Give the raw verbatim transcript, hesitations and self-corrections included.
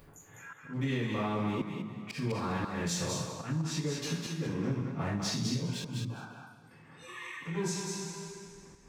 우리의 마음이 주 안에서 안식을 찾기 때문에 안식이 없습니다. 그래서